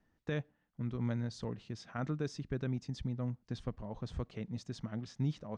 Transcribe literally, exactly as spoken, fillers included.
und um ein solches handelt es sich bei der Mietzinsminderung des Verbrauchers vor Kenntnis des Mangels nicht aus.